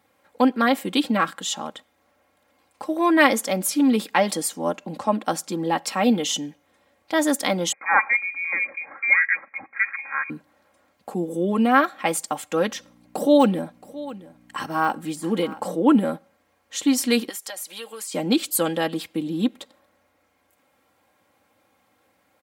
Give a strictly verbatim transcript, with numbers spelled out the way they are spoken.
und mal für dich nachgeschaut. Corona ist ein ziemlich altes Wort und kommt aus dem Lateinischen. Das ist eine Sch- Corona heißt auf Deutsch Krone. Krone. Aber wieso denn Krone? Schließlich ist das Virus ja nicht sonderlich beliebt.